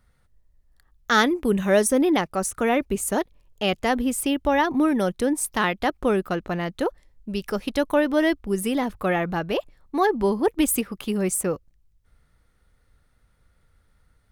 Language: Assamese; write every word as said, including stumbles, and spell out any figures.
আন পোন্ধৰজনে নাকচ কৰাৰ পিছত এটা ভি চিৰ পৰা মোৰ নতুন ষ্টাৰ্টআপ পৰিকল্পনাটো বিকশিত কৰিবলৈ পুঁজি লাভ কৰাৰ বাবে মই বহুত বেছি সুখী হৈছোঁ।